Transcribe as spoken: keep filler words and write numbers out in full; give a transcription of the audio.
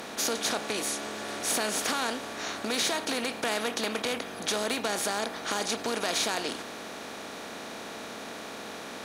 एक सौ छब्बीस। संस्थान मिशा क्लिनिक प्राइवेट लिमिटेड, जौहरी बाजार, हाजीपुर, वैशाली।